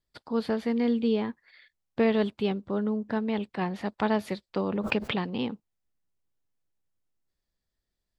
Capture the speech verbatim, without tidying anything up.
cosas en el día, pero el tiempo nunca me alcanza para hacer todo lo que planeo.